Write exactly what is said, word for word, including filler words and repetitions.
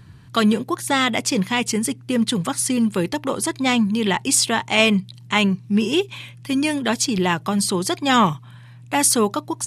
Có những quốc gia đã triển khai chiến dịch tiêm chủng vaccine với tốc độ rất nhanh như là Israel, Anh, Mỹ, thế nhưng đó chỉ là con số rất nhỏ. Đa số các quốc